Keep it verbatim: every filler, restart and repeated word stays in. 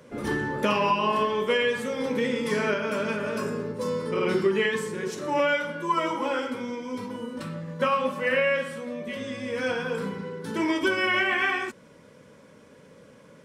Talvez um dia reconheças quanto eu amo. Talvez um dia tu me des